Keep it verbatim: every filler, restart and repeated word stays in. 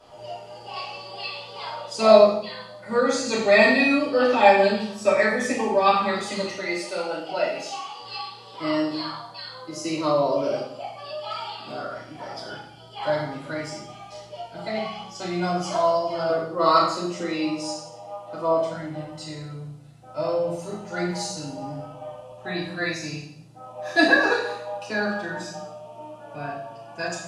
So hers is a brand new Earth Island, so every single rock and every single tree is still in place. And you see how all the... Alright, you guys are driving me crazy. Okay, so you notice all the rocks and trees have all turned into, oh, fruit drinks and pretty crazy characters. But that's